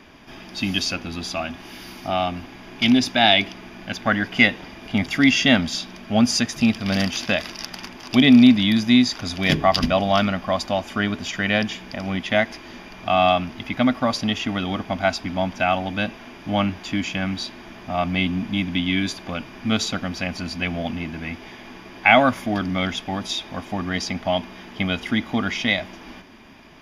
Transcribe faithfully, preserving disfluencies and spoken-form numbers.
So you can just set those aside. Um, in this bag, as part of your kit, came three shims, one sixteenth of an inch thick. We didn't need to use these because we had proper belt alignment across all three with the straight edge, and when we checked. Um, if you come across an issue where the water pump has to be bumped out a little bit, one, two shims uh, may need to be used, but most circumstances they won't need to be. Our Ford Motorsports or Ford Racing pump came with a three-quarter shaft.